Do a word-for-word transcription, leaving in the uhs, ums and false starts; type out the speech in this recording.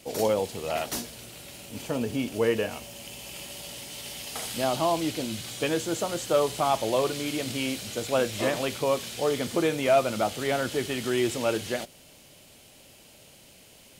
oil to that and turn the heat way down. Now at home you can finish this on the stove top, a low to medium heat, just let it gently cook, or you can put it in the oven about three hundred fifty degrees and let it gently